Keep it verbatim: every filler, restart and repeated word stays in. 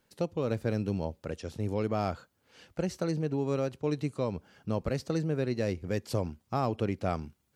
Stopol referendum o predčasných voľbách. Prestali sme dôverovať politikom, no prestali sme veriť aj vedcom a autoritám.